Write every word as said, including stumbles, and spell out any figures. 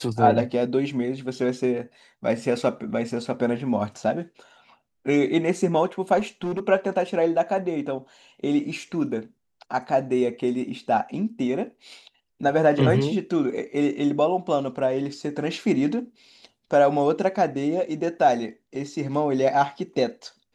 Tudo Ah, bem. daqui a dois meses você vai ser, vai ser a sua, vai ser a sua pena de morte, sabe? E, e nesse irmão, tipo, faz tudo pra tentar tirar ele da cadeia. Então, ele estuda a cadeia que ele está inteira. Na verdade, antes de Uhum. tudo, e- ele, ele bola um plano pra ele ser transferido para uma outra cadeia. E detalhe, esse irmão, ele é arquiteto.